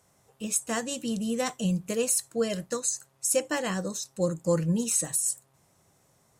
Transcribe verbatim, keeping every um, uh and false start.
Está dividida en tres puertos separados por cornisas.